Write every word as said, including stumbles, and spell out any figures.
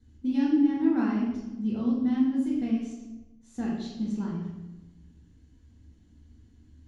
The young man arrived, the old man was effaced. Such is life.